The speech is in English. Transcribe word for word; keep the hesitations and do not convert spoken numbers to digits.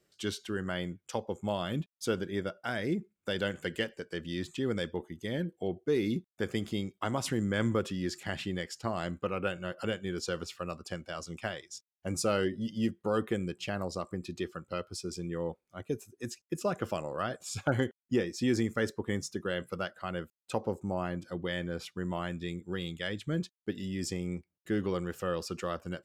just to remain top of mind so that either A, they don't forget that they've used you and they book again, or B, they're thinking, I must remember to use Cashi next time, but I don't know, I don't need a service for another ten thousand Ks. And so you've broken the channels up into different purposes in your, like it's, it's, it's like a funnel, right? So yeah, so using Facebook and Instagram for that kind of top of mind awareness, reminding, re-engagement, but you're using Google and referrals to drive the net